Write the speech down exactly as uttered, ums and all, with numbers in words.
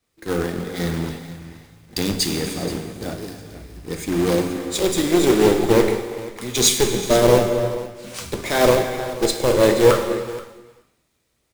and, and dainty, if I, uh, if you will. So to use it real quick, you just fit the paddle, the paddle, this part right here.